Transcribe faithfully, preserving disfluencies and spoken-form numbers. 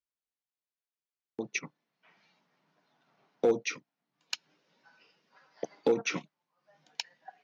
ocho, ocho, ocho,